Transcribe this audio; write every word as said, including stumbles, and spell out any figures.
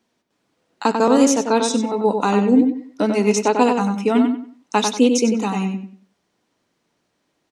Acaba de sacar su nuevo álbum donde destaca la canción "A Stitch in Time".